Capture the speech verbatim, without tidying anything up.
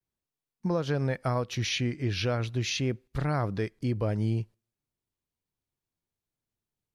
Блаженны алчущие и жаждущие правды, ибо они